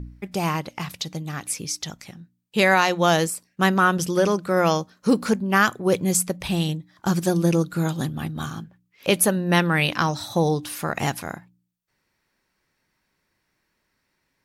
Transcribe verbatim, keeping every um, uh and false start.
Dad after the Nazis took him. Here I was, my mom's little girl, who could not witness the pain of the little girl in my mom. It's a memory I'll hold forever.